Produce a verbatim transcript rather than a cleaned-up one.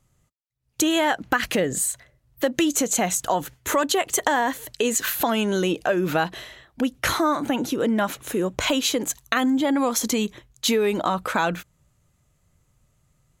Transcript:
Dear backers, the beta test of Project Earth is finally over. We can't thank you enough for your patience and generosity during our crowd